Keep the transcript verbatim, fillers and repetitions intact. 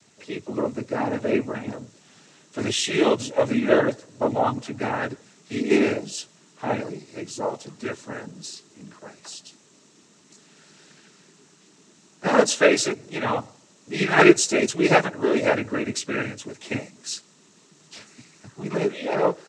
people of the God of Abraham. For the shields of the earth belong to God. He is highly exalted, dear friends, in Christ. Now let's face it, you know, the United States, we haven't really had a great experience with kings. We live, you know,